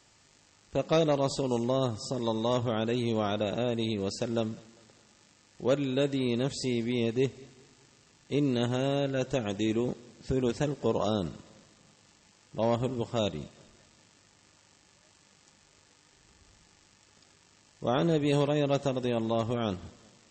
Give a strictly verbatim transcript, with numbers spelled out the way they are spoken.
فقال رسول الله صلى الله عليه وعلى آله وسلم: والذي نفسي بيده إنها لتعدل ثلث القرآن. رواه البخاري. وعن أبي هريرة رضي الله عنه